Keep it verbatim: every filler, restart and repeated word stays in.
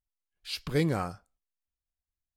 Springer